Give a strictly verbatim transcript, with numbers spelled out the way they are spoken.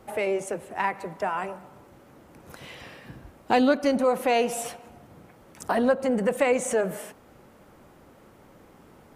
phase of active dying. I looked into her face. I looked into the face of